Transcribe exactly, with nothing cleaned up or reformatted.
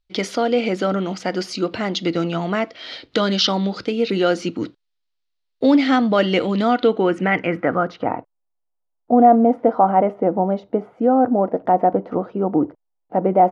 که سال هزار و نهصد و سی و پنج به دنیا آمد دانش آموخته ریاضی بود. اون هم با لئوناردو گوزمن ازدواج کرد. اونم مثل خواهر سومش بسیار مورد غضب تروخیو بود و به دست